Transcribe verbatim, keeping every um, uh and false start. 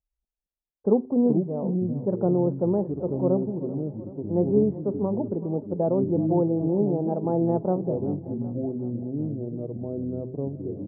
Трубку не взял. Черканул СМС, что скоро буду. Надеюсь, что смогу придумать по дороге более-менее нормальное оправдание.